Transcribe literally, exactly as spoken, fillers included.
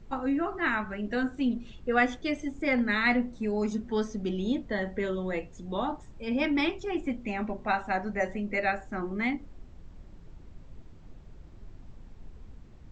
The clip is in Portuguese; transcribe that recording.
eu jogava. Então, assim, eu acho que esse cenário que hoje possibilita pelo Xbox eh, remete a esse tempo passado dessa interação, né?